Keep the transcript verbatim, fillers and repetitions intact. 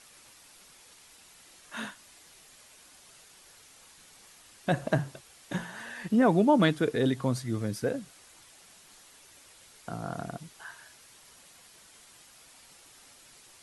Em algum momento ele conseguiu vencer? Ah,